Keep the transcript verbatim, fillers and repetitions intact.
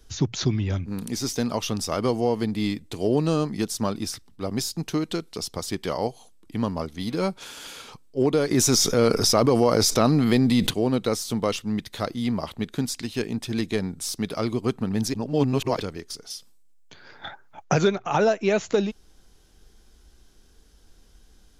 subsumieren. Ist es denn auch schon Cyberwar, wenn die Drohne jetzt mal Islamisten tötet? Das passiert ja auch immer mal wieder. Oder ist es äh, Cyberwar erst dann, wenn die Drohne das zum Beispiel mit K I macht, mit künstlicher Intelligenz, mit Algorithmen, wenn sie noch unterwegs ist? Also in allererster Linie